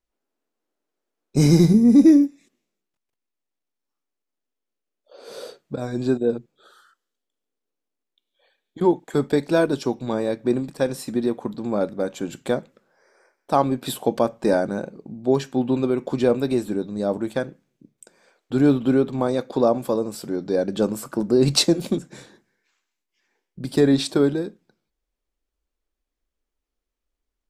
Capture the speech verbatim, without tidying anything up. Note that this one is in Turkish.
Bence de. Yok, köpekler de çok manyak. Benim bir tane Sibirya kurdum vardı ben çocukken. Tam bir psikopattı yani. Boş bulduğunda böyle kucağımda gezdiriyordum yavruyken. Duruyordu duruyordu manyak kulağımı falan ısırıyordu yani canı sıkıldığı için. Bir kere işte öyle.